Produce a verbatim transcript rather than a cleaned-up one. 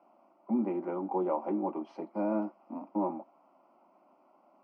咁你兩個又喺我度食啊？咁啊